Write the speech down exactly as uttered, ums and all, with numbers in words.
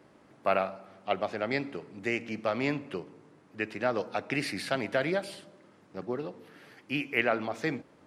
para almacenamiento de equipamiento destinado a crisis sanitarias, ¿de acuerdo? Y el almacén